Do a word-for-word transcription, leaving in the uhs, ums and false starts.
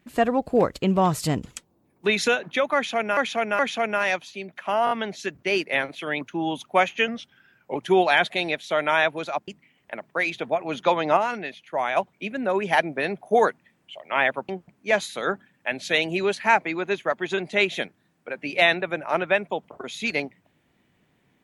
federal court in Boston. Lisa, Dzhokhar Tsarnaev seemed calm and sedate answering O'Toole's questions. O'Toole asking if Tsarnaev was upbeat and appraised of what was going on in his trial, even though he hadn't been in court. Tsarnaev replied, yes, sir, and saying he was happy with his representation. But at the end of an uneventful proceeding,